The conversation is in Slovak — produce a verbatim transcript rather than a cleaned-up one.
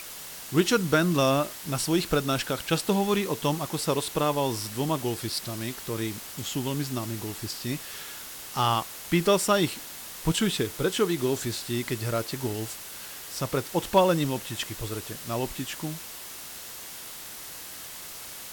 Richard Bandler na svojich prednáškach často hovorí o tom, ako sa rozprával s dvoma golfistami, ktorí sú veľmi známi golfisti, a pýtal sa ich: počujte, prečo vy golfisti, keď hráte golf, sa pred odpálením loptičky pozrete na loptičku,